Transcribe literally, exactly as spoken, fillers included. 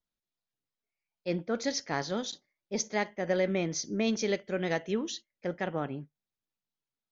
En tots els casos, es tracta d'elements menys electronegatius que el carboni.